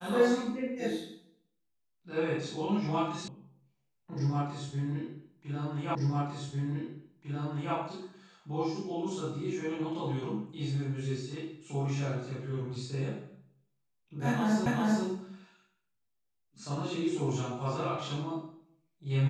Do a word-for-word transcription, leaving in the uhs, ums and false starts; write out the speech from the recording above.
Cumartesi gidebilir. Evet, onu cumartesi cumartesi gününü planını yap cumartesi gününü planını yaptık. Boşluk olursa diye şöyle not alıyorum. İzmir Müzesi soru işareti yapıyorum listeye. Ben asıl asıl sana şeyi soracağım. Pazar akşamı